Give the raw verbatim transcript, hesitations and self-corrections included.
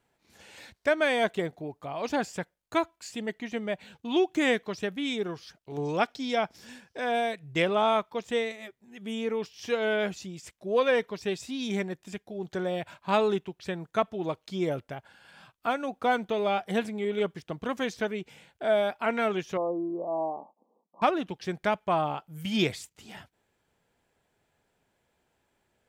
Tämän jälkeen kuulkaa osassa kaksi me kysymme, lukeeko se virus lakia, äh, delaako se virus, äh, siis kuoleeko se siihen, että se kuuntelee hallituksen kapulakieltä. Anu Kantola, Helsingin yliopiston professori, äh, analysoi äh, hallituksen tapaa viestiä.